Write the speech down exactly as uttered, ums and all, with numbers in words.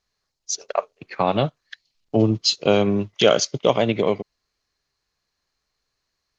sind Amerikaner. Und ähm, ja, es gibt auch einige Europäer,